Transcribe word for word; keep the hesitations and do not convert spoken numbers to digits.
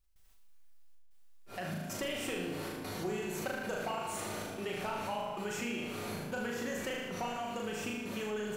At the station, we inspect the parts in the car of the machine. The machinist takes the part of the machine, he will